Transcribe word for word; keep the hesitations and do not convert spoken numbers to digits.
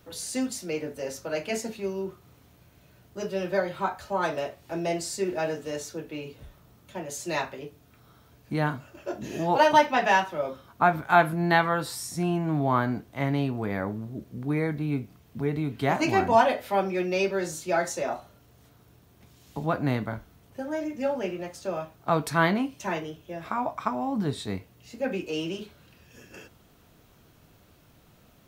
suits made of this, but I guess if you lived in a very hot climate, a men's suit out of this would be kind of snappy. Yeah. Well, but I like my bathrobe. I've I've never seen one anywhere. Where do you where do you get one? I think one? I bought it from your neighbor's yard sale. What neighbor? The lady, the old lady next door. Oh, Tiny? Tiny, yeah. How how old is she? She's gonna be eighty.